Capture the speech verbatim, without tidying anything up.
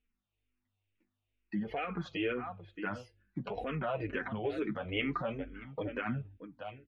Die Gefahr bestehe, dass Hypochonder die Diagnose übernehmen können und dann und dann